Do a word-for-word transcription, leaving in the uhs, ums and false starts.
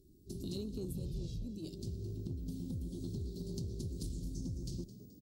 Firing के जरिए ही दिया।